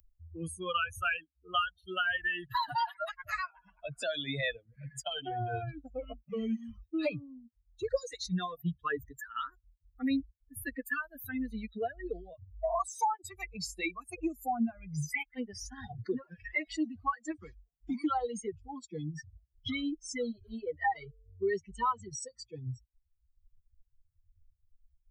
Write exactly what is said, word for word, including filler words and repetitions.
Also, what I say, lunch lady. I totally had him. I totally did. Hey, do you guys actually know if he plays guitar? I mean, is the guitar the same as a ukulele or what? Oh, scientifically, Steve, I think you'll find they're exactly the same. Good. No, actually, they're quite different. Ukuleles have four strings, G, C, E, and A, whereas guitars have six strings.